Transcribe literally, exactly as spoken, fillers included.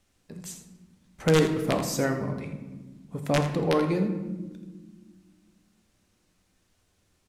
It's pray without ceremony, without the organ.